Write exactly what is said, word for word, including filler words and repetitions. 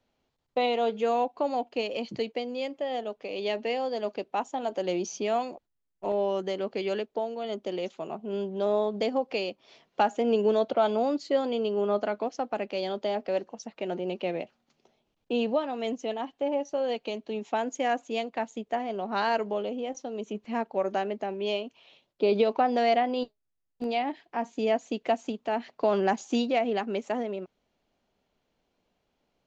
pero yo como que estoy pendiente de lo que ella ve o de lo que pasa en la televisión o de lo que yo le pongo en el teléfono. No dejo que pase ningún otro anuncio ni ninguna otra cosa para que ella no tenga que ver cosas que no tiene que ver. Y bueno, mencionaste eso de que en tu infancia hacían casitas en los árboles y eso me hiciste acordarme también que yo cuando era niña hacía así casitas con las sillas y las mesas de mi mamá.